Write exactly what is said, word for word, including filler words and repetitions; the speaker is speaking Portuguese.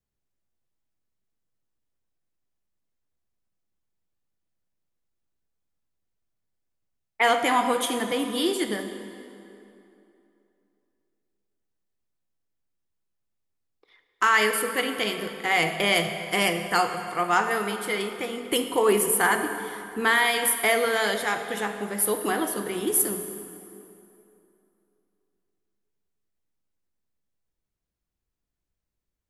Ela tem uma rotina bem rígida? Ah, eu super entendo. É, é, é, tal, provavelmente aí tem, tem coisa, sabe? Mas ela já, tu já conversou com ela sobre isso?